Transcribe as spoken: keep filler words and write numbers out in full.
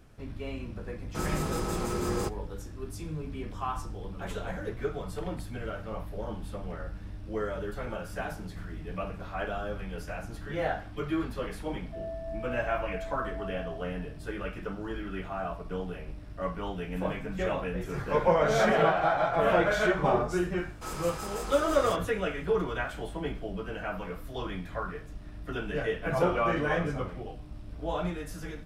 game, but that can translate to the real world. That's, it would seemingly be impossible. In Actually, I heard a good one. Someone submitted it on a forum somewhere where uh, they were talking about Assassin's Creed, about like the high diving Assassin's Creed. Yeah. But do it into like a swimming pool, but then have like a target where they had to land in. So you like get them really, really high off a building or a building, and then make them jump into it. Or a shoot, like shoot box. No, no, no, no. I'm saying like go to an actual swimming pool, but then have like a floating target for them to yeah. hit. And, and so they land in the pool. Well, I mean, it's just like. A,